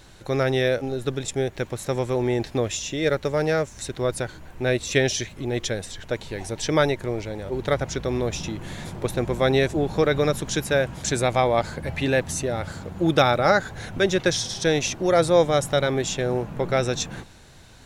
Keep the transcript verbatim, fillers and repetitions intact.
Wykonanie zdobyliśmy te podstawowe umiejętności ratowania w sytuacjach najcięższych i najczęstszych, takich jak zatrzymanie krążenia, utrata przytomności, postępowanie u chorego na cukrzycę przy zawałach, epilepsjach, udarach. Będzie też część urazowa, staramy się pokazać.